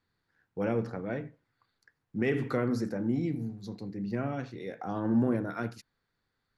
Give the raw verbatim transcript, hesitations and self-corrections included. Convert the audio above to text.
voilà, au travail. Mais vous, quand même, vous êtes amis, vous vous entendez bien. Et à un moment, il y en a un qui